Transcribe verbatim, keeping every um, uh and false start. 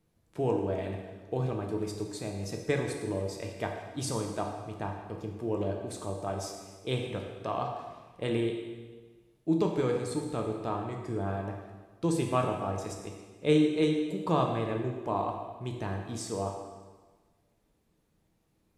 puolueen ohjelmajulistukseen, niin se perustulo olisi ehkä isointa, mitä jokin puolue uskaltaisi ehdottaa. Eli utopioihin suhtaudutaan nykyään tosi varovaisesti. Ei, ei kukaan meidän lupaa mitään isoa.